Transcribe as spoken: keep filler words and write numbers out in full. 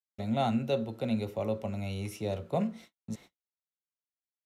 சரிங்களா? அந்த புக்க நீங்க ஃபாலோ பண்ணுங்க. ஈஸியா இருக்கும்.